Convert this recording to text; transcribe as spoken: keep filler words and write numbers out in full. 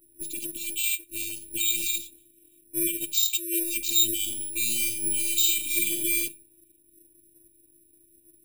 We've got a bunch uh, lined up, and they're extremely clever. Uh,